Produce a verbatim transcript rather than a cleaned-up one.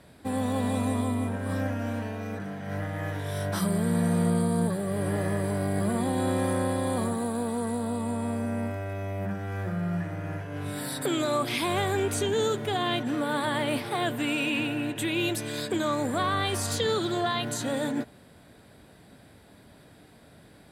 No hand to guide my heavy dreams, no eyes to lighten